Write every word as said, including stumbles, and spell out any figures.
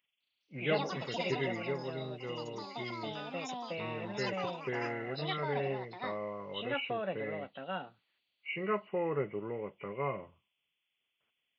잃어버 그러니까 잃어버리게 길을 잃어버린 되는 적이 일이 있었는데 그때 옛날에 나 어렸을 싱가포르에 놀러 때 갔다가 싱가포르에 놀러 갔다가